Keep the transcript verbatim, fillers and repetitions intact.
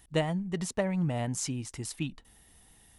Then the despairing man seized his feet.